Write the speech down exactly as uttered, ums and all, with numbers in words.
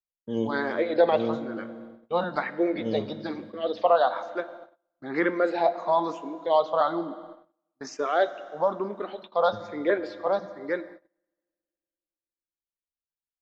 وأي دمعة حزن لا. دول بحبهم جدا جدا، ممكن أقعد أتفرج على الحفلة من غير ما أزهق خالص، وممكن أقعد أتفرج عليهم بالساعات. وبرضه ممكن أحط قراءة الفنجان، بس قراءة الفنجان